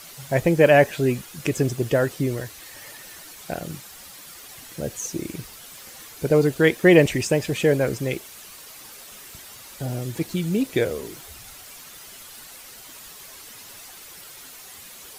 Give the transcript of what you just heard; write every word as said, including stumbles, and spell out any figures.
I think that actually gets into the dark humor. Um, let's see. But that was a great, great entries. Thanks for sharing those, Nate. Um, Vicky Miko.